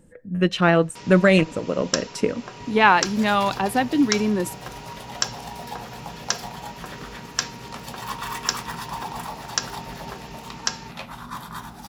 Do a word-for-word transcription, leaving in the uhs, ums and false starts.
the child's, the reins a little bit too. Yeah, you know, as I've been reading this